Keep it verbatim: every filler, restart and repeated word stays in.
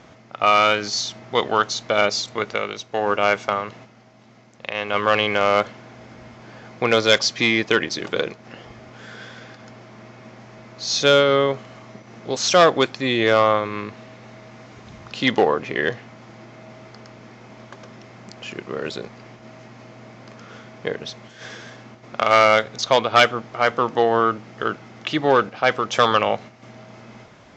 uh, is what works best with uh, this board I've found. And I'm running uh, Windows X P thirty-two bit. So we'll start with the um, keyboard here. Shoot, where is it? Here it is. Uh, it's called the Hyper Hyperboard or Keyboard Hyper Terminal.